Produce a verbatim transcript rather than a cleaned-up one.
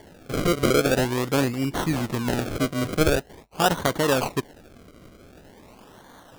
در آوردن اون چیزی که محسوب میشه هر خطری از